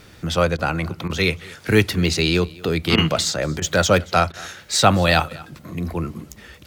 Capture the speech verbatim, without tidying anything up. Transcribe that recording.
Me soitetaan niinku tommosia rytmisiä juttuja kimpassa ja me pystytään soittamaan samoja niinku